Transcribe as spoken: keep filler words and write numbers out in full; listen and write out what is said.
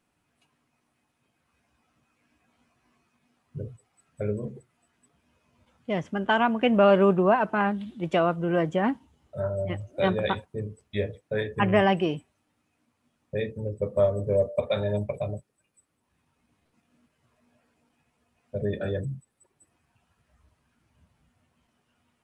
Halo? Ya, sementara mungkin baru dua, apa dijawab dulu aja? Uh, ya, saya izin, ya, saya izin, ada lagi? Saya izin mencoba menjawab pertanyaan yang pertama. Dari Ayam.